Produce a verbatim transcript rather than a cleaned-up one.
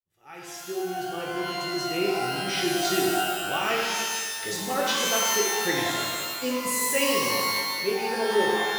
I still use my book to this day, and you should too. Why? Because March is about to get crazy, insane, maybe even a little